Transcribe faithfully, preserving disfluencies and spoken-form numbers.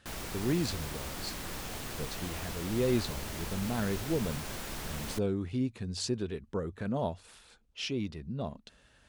The reason was that he had a liaison with a married woman, and though he considered it broken off, she did not.